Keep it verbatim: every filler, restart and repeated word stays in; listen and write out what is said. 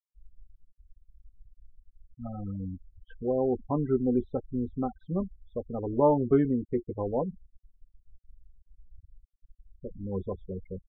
Um, twelve hundred milliseconds maximum, so I can have a long booming peak if I want. Set the noise oscillator.